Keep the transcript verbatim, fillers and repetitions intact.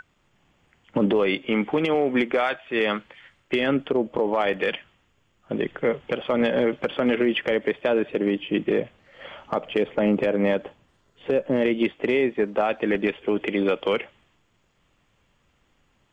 doi. Impune o obligație pentru provideri, adică persoane, persoane juridice care prestează servicii de acces la internet, să înregistreze datele despre utilizatori.